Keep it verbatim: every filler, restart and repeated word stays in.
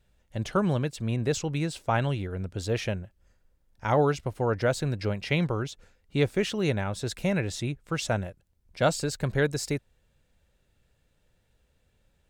and term limits mean this will be his final year in the position. Hours before addressing the joint chambers, he officially announced his candidacy for Senate. Justice compared the state